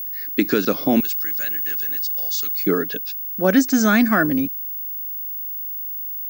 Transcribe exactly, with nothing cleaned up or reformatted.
because the home is preventative and it's also curative. What is design harmony?